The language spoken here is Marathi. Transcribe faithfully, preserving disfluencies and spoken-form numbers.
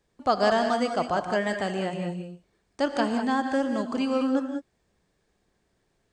पगारांमध्ये कपात करण्यात आली आहे, तर काहींना तर नोकरीवरून